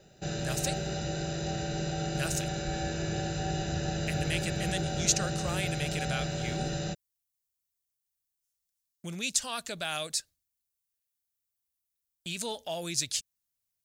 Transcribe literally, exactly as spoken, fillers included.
Nothing. Nothing. And to make it, and then you start crying to make it about you. When we talk about evil always accusing